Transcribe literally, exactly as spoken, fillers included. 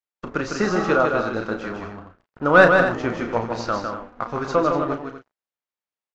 Tu precisa tirar a presidenta Dilma. Não é motivo de corrupção. A corrupção não é